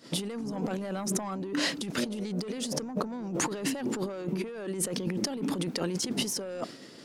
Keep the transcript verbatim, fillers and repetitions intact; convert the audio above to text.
du lait, vous en parliez à l'instant, hein, du, du prix du litre de lait, justement, comment on pourrait faire pour euh, que les agriculteurs, les producteurs laitiers puissent euh,